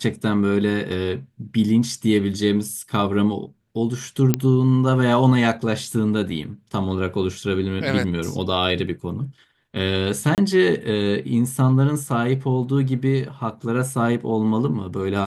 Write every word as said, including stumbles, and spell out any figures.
gerçekten böyle e, bilinç diyebileceğimiz kavramı oluşturduğunda veya ona yaklaştığında diyeyim. Tam olarak oluşturabilir mi bilmiyorum. Evet. O da ayrı bir konu. E, sence e, insanların sahip olduğu gibi haklara sahip olmalı mı? Böyle